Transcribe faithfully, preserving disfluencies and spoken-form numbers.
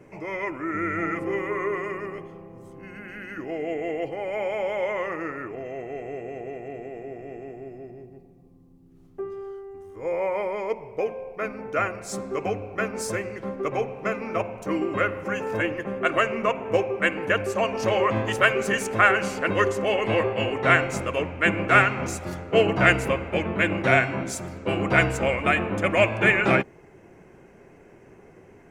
The river, the Ohio, the boatmen dance, the boatmen sing, the boatmen up to everything. And when the boatman gets on shore, he spends his cash and works for more. Oh, dance, the boatmen dance. Oh, dance, the boatmen dance. Oh, dance all night till broad daylight.